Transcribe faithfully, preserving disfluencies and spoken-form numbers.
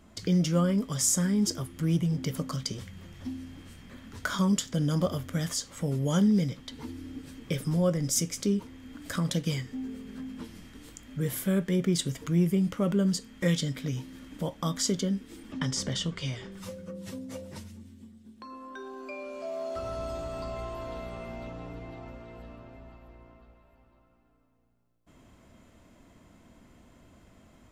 in drawing or signs of breathing difficulty. Count the number of breaths for one minute. If more than sixty, count again. Refer babies with breathing problems urgently for oxygen and special care.